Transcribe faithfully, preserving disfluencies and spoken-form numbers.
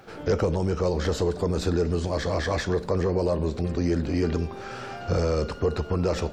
экономикалық жасап жатқан мәселелеріміздің ашып жатқан жобаларымыздың елдің түкпір-түкпірінде ашып